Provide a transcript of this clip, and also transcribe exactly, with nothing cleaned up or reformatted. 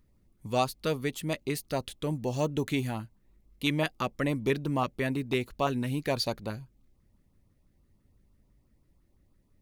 ਵਾਸਤਵ ਵਿੱਚ ਮੈਂ ਇਸ ਤੱਥ ਤੋਂ ਬਹੁਤ ਦੁਖੀ ਹਾਂ ਕਿ ਮੈਂ ਆਪਣੇ ਬਿਰਧ ਮਾਪਿਆਂ ਦੀ ਦੇਖਭਾਲ ਨਹੀਂ ਕਰ ਸਕਦਾ।